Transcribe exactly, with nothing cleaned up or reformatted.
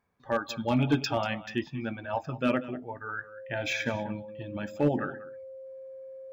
parts one at a time, taking them in alphabetical order as shown in my folder.